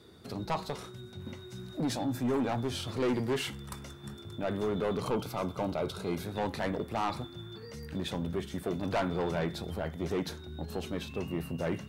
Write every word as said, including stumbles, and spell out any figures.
tachtig. Nissan Viola bus, geleden bus. Nou, die worden door de grote fabrikant uitgegeven, wel een kleine oplage. En dit is dan de bus die volgens naar Duinrel rijdt, of eigenlijk die reed, want volgens mij is het ook weer voorbij.